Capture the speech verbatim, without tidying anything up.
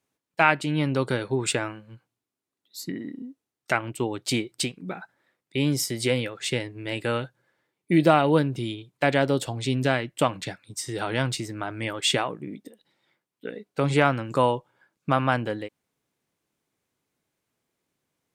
大家经验都可以互相就是当做借鉴吧，毕竟时间有限，每个遇到的问题大家都重新再撞讲一次，好像其实蛮没有效率的。对，东西要能够慢慢的累